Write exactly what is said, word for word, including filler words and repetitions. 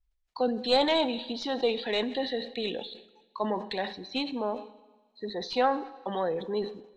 Contiene edificios de diferentes estilos, como clasicismo, secesión o modernismo.